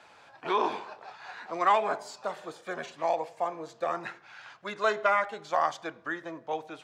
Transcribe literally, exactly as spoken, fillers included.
And when all that stuff was finished and all the fun was done, we'd lay back exhausted, breathing both his